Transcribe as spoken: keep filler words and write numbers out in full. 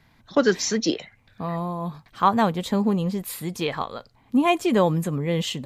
或者慈姐。哦，好，那我就称呼您是慈姐好了。您还记得我们怎么认识的